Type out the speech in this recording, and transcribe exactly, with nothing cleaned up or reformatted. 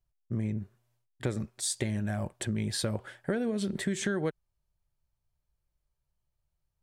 I mean, it doesn't stand out to me. So I really wasn't too sure what